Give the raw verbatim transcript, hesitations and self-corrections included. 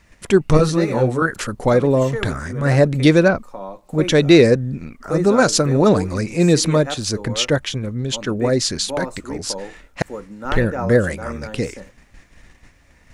After puzzling over it for quite a long time, I had to give it up, which I did, the less unwillingly, inasmuch as the construction of Mister Weiss's spectacles had apparent bearing on the cave.